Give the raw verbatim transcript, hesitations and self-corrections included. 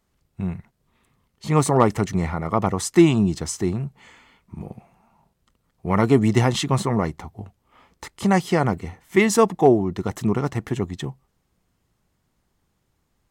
음. 싱어송라이터 중에 하나가 바로 스팅이죠. 스팅. 뭐 워낙에 위대한 싱어송라이터고 특히나 희한하게 Fields of Gold 같은 노래가 대표적이죠.